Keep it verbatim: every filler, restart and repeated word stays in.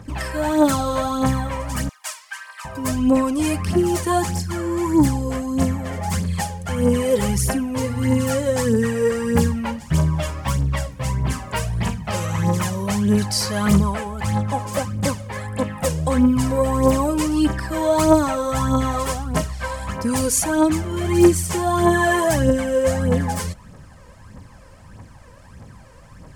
Mon équita tout eres bien. Oluç amor, oh oh oh oh oh Mónica, tu sonrisa.